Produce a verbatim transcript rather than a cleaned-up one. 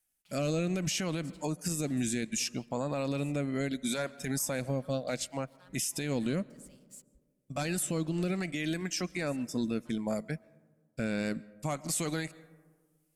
Aralarında bir şey oluyor. O kız da müziğe düşkün falan. Aralarında böyle güzel bir temiz sayfa falan açma isteği oluyor. Bence soygunların ve gerilimin çok iyi anlatıldığı film abi. Ee, farklı soygun